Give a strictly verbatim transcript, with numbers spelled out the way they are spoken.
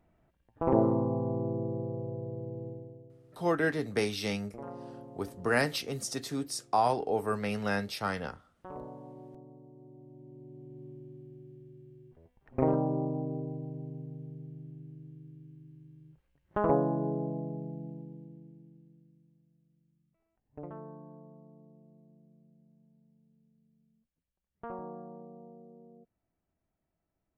Headquartered in Beijing, with branch institutes all over mainland China.